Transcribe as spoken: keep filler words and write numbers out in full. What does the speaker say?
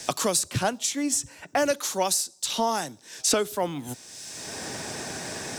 across countries and across time. So from